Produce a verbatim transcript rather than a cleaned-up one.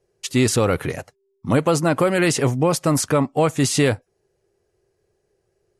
почти сорок лет. Мы познакомились в бостонском офисе